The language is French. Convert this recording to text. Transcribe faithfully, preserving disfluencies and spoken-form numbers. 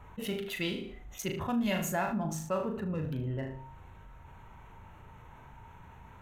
effectuer ses premières armes en sport automobile.